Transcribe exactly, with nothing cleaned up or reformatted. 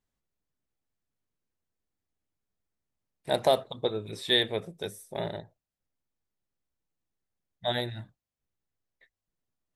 Ha, tatlı patates, şey patates. Ha, aynen.